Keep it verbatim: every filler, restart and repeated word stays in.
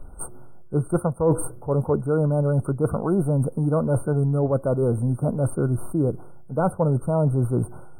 there's different folks, quote-unquote, gerrymandering for different reasons, and you don't necessarily know what that is, and you can't necessarily see it. And that's one of the challenges is